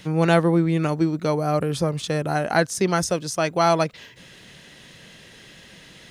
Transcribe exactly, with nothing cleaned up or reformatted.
Whenever we, you know, we would go out or some shit, I, I'd see myself just like, wow, like,